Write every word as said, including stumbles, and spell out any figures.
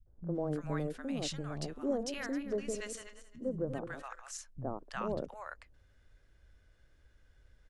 For more information, For more information or to volunteer, please visit LibriVox dot org.